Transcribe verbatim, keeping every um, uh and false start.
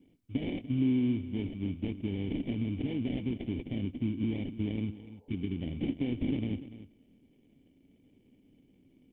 That news was ridiculous. I mean, Joe Roberts was on E S P N. He did it on Football Center.